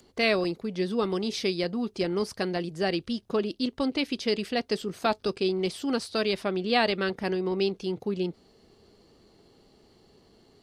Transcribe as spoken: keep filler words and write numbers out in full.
Matteo, in cui Gesù ammonisce gli adulti a non scandalizzare i piccoli, il pontefice riflette sul fatto che in nessuna storia familiare mancano i momenti in cui l'intera